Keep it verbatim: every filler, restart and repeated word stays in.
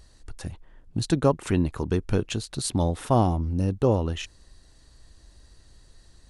Mister Godfrey Nickleby purchased a small farm near Dawlish,